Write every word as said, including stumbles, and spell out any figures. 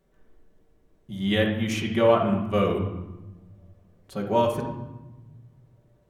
Yet you should go out and vote. It's like, well, if it